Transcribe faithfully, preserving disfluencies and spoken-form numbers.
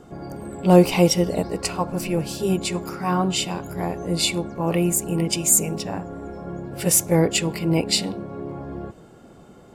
Located at the top of your head, your crown chakra is your body's energy center for spiritual connection.